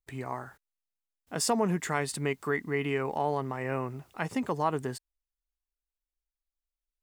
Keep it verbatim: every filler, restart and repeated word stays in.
P R. As someone who tries to make great radio all on my own, I think a lot of this